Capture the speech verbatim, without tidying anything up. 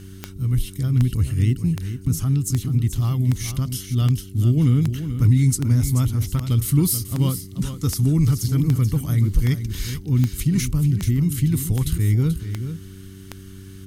möchte ich gerne mit euch reden. Es handelt sich um die Tagung Stadt, Land, Wohnen. Bei mir ging es immer erst weiter Stadt, Land, Fluss, aber das Wohnen hat sich dann irgendwann doch eingeprägt. Und viele spannende Themen, viele Vorträge.